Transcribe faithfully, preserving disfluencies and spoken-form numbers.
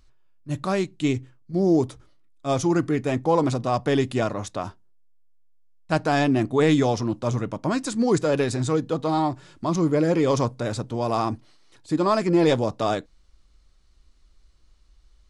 Ne kaikki muut äh, suurin piirtein kolmesataa pelikierrosta tätä ennen, kun ei ole osunut tasuripappa. Mä itse asiassa muistan edellisen, se oli, tota, mä asuin vielä eri osoitteessa tuolla, siitä on ainakin neljä vuotta aikaa.